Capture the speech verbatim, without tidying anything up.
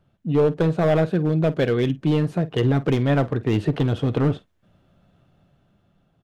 Yo pensaba la segunda, pero él piensa que es la primera porque dice que nosotros